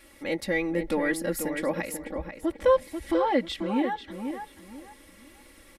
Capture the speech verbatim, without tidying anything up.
entering the doors of Central High School. What the fudge, man?